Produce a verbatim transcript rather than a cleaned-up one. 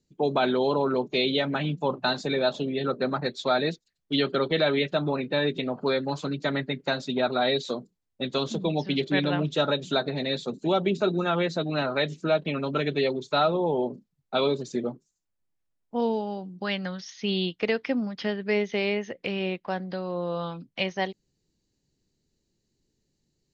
o valor o lo que ella más importancia le da a su vida es los temas sexuales. Y yo creo que la vida es tan bonita de que no podemos únicamente encasillarla a eso. Entonces, como Eso que yo es estoy viendo verdad. muchas red flags en eso. ¿Tú has visto alguna vez alguna red flag en un hombre que te haya gustado o algo de ese estilo? O bueno, sí, creo que muchas veces eh, cuando es